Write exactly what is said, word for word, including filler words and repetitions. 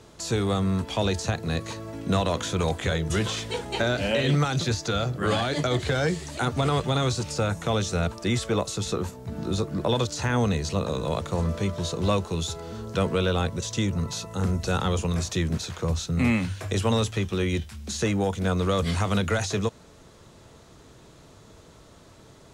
to um, Polytechnic, not Oxford or Cambridge, uh, hey. in Manchester, right? right okay. And when I when I was at uh, college there, there used to be lots of sort of there was a, a lot of townies, what I call them, people sort of locals. Don't really like the students, and uh, I was one of the students, of course, and mm. he's one of those people who you'd see walking down the road and have an aggressive look.